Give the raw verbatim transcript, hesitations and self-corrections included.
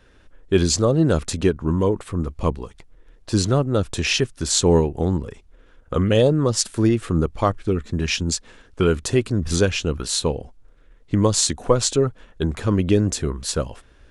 It is not enough to get remote from the public. 'Tis not enough to shift the sorrow only. A man must flee from the popular conditions that have taken possession of his soul. He must sequester and come again to himself.